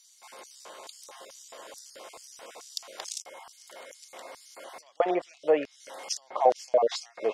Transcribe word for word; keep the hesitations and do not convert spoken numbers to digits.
When you the cold force,